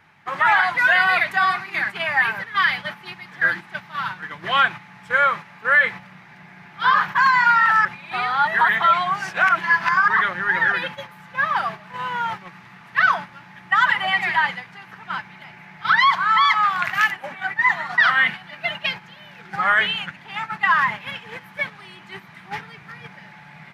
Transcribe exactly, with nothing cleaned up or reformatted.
Over. No, no, no, don't you dare. Nice and high. Let's see if it turns to fog. Here we go. One, two, three. Oh! Oh! Here we go. Here we go. Here we go. Here we go. Making snow. No, not an Angie either. Just come on, be nice. Oh! Oh, that is really cool. Sorry. You're gonna get Dean. Sorry. Dean, the camera guy. It instantly just totally freezes.